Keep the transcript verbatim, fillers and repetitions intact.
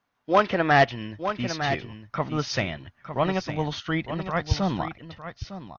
One can imagine One can these imagine two, covered with sand, running up the little street in the bright sunlight.